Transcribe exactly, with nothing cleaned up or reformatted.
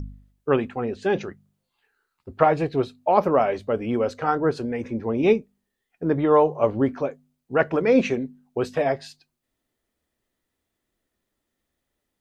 early twentieth century. The project was authorized by the U S Congress in nineteen twenty-eight, and the Bureau of Recla- Reclamation was tasked